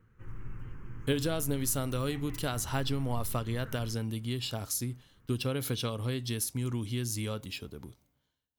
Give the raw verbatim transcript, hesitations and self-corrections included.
ارجا از نویسنده هایی بود که از حجم موفقیت در زندگی شخصی دچار فشارهای جسمی و روحی زیادی شده بود.